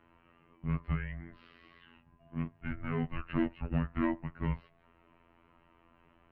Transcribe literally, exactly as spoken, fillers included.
the things, the, you know, their jobs are wiped out because